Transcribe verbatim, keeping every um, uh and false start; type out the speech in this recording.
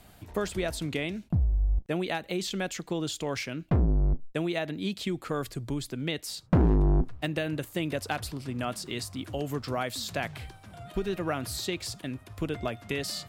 First we add some gain, then we add asymmetrical distortion, then we add an E Q curve to boost the mids, and then the thing that's absolutely nuts is the overdrive stack. Put it around six and put it like this,